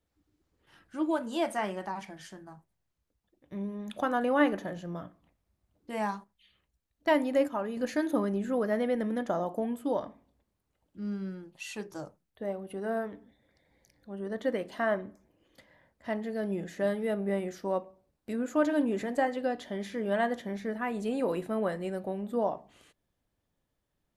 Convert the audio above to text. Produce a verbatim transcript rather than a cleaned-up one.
如果你也在一个大城市呢？嗯，换到另外一个城市嘛。对呀，但你得考虑一个生存问题，就是我在那边能不能找到工作。嗯，是的，对，我觉得，我觉得这得看，看这个女生愿不愿意说。比如说，这个女生在这个城市原来的城市，她已经有一份稳定的工作，